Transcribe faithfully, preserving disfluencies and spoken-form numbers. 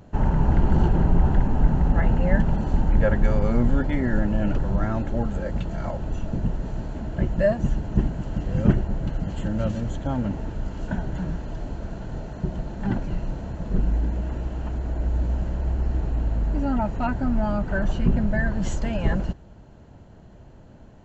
Right here? You gotta go over here and then around towards that couch. Like this? Yep. Make sure nothing's coming. Uh-uh. Okay. He's on a fucking walker. She can barely stand.